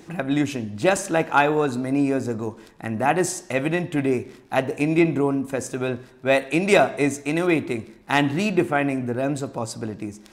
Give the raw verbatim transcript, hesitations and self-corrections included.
revolution, just like I was many years ago. And that is evident today at the Indian Drone Festival, where India is innovating and redefining the realms of possibilities.